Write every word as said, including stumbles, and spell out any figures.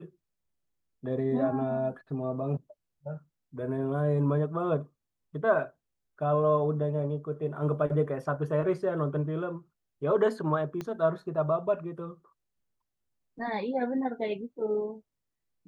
dari hmm. anak semua bangsa dan lain-lain, banyak banget. Kita kalau udah ngikutin, anggap aja kayak satu series ya, nonton film, ya udah semua episode harus kita babat gitu. Nah iya benar kayak gitu.